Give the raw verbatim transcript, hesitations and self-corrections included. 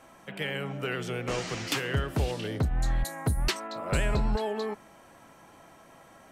And there's an open chair for me, and I'm rolling.